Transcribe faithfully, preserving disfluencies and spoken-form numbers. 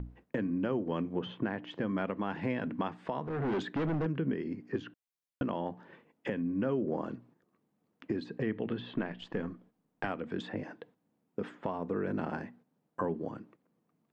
and no one will snatch them out of my hand. My Father who has given them to me is greater than all, and no one is able to snatch them out of his hand. The Father and I are one.